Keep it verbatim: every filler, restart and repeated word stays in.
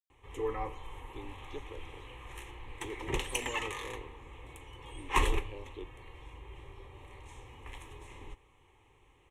doorknob. Things differently. It will come on its own. You don't have to